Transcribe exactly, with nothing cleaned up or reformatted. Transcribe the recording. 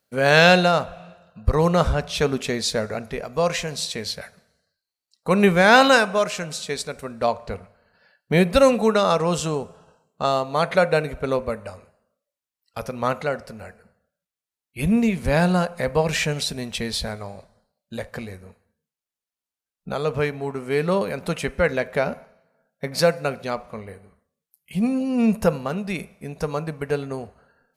వేల భ్రూణ హత్యలు చేశాడు, అంటే అబార్షన్స్ చేశాడు. కొన్ని వేల అబార్షన్స్ చేసినటువంటి డాక్టర్. మేమిద్దరం కూడా ఆ రోజు మాట్లాడడానికి పిలువబడ్డాం. అతను మాట్లాడుతున్నాడు, ఎన్ని వేల అబార్షన్స్ నేను చేశానో లెక్కలేదు. నలభై మూడు వేలో ఎంతో చెప్పాడు లెక్క, ఎగ్జాక్ట్ నాకు జ్ఞాపకం లేదు. ఇంతమంది ఇంతమంది బిడ్డలను